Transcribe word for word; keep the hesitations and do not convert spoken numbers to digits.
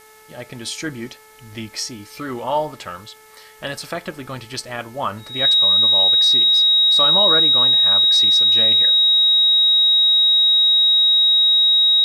I can distribute the xi through all the terms, and it's effectively going to just add one to the exponent of all the xi's. So I'm already going to have xi sub j here.